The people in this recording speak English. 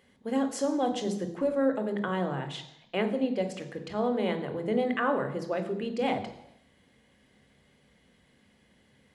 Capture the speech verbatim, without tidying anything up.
Without so much as the quiver of an eyelash, Anthony Dexter could tell a man that within an hour his wife would be dead.